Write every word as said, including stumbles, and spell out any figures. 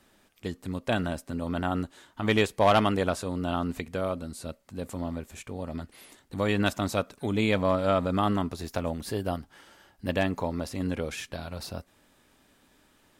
lite mot den hästen då. Men han, han ville ju spara Mandela Zon när han fick döden, så att det får man väl förstå då. Men det var ju nästan så att Olé var övermannen på sista långsidan när den kom med sin rush där. Och så att